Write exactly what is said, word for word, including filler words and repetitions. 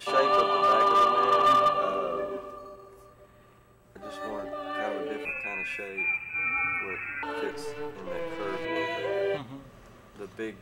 shape of the back of the neck, uh, I just want kind of a different kind of shape where it fits in that curve a little bit. Mm-hmm. The big